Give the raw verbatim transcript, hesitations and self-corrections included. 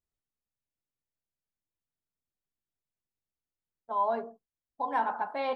Rồi, hôm nào gặp cà phê